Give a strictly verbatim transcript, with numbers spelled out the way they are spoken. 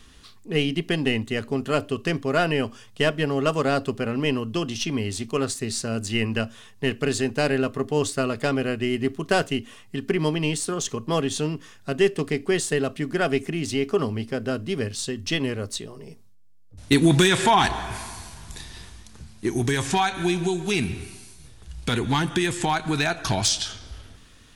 e i dipendenti a contratto temporaneo che abbiano lavorato per almeno dodici mesi con la stessa azienda. Nel presentare la proposta alla Camera dei Deputati, il primo ministro Scott Morrison ha detto che questa è la più grave crisi economica da diverse generazioni. It will be a fight. It will be a fight we will win, but it won't be a fight without cost.